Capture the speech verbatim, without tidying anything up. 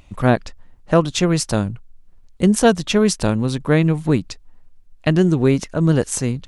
cracked, held a cherry stone. Inside the cherry stone was a grain of wheat, and in the wheat a millet seed.